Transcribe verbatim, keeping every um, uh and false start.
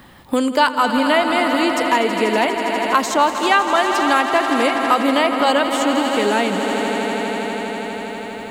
हुनका अभिनय में रुचि आबि गेलनि आ शौकिया मंच नाटक में अभिनय करब शुरू केलनि।